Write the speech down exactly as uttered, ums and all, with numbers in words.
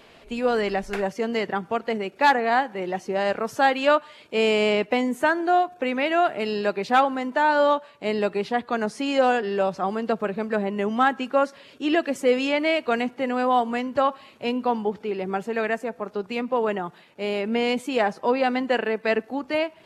de la Asociación de Transportes de Carga de la ciudad de Rosario, eh, pensando primero en lo que ya ha aumentado, en lo que ya es conocido, los aumentos, por ejemplo, en neumáticos y lo que se viene con este nuevo aumento en combustibles. Marcelo, gracias por tu tiempo. Bueno, eh, me decías, obviamente repercute